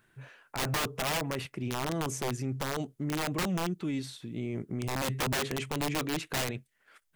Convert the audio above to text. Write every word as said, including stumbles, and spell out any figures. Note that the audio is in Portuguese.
adotar umas crianças, então me lembrou muito isso e me remeteu bastante quando eu joguei Skyrim.